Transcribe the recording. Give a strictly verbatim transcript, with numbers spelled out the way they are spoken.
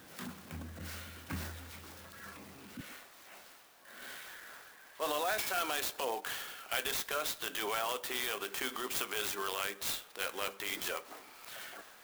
Well, the last time I spoke, I discussed the duality of the two groups of Israelites that left Egypt.